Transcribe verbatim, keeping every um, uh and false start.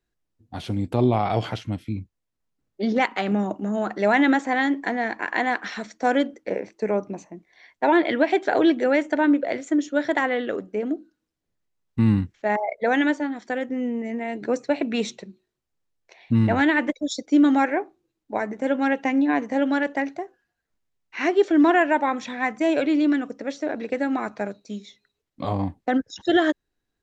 عشان يطلع اوحش ما فيه. لا، ما هو ما هو لو انا مثلا انا انا هفترض اه، افتراض مثلا. طبعا الواحد في اول الجواز طبعا بيبقى لسه مش واخد على اللي قدامه. امم. فلو انا مثلا هفترض ان انا اتجوزت واحد بيشتم، لو امم. انا عديت له الشتيمه مره، وعديتها له مره تانية، وعديتها له مره تالتة، هاجي في المره الرابعه مش هعديها، يقول لي ليه؟ ما انا كنت بشتم قبل كده وما اعترضتيش. اه. فالمشكله